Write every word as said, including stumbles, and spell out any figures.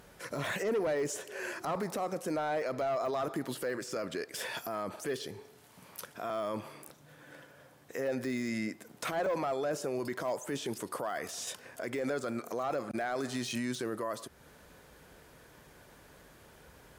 Uh, anyways, I'll be talking tonight about a lot of people's favorite subjects, um, fishing. Um, and the title of my lesson will be called Fishing for Christ. Again, there's a, a lot of analogies used in regards to